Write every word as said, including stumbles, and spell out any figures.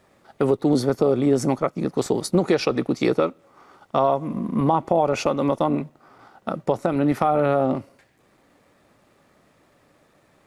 e votuesve të Lidhjes Demokratike të Kosovës. Nuk e shoh diku tjetër. Ma parë shoh, domethënë, po them në një farë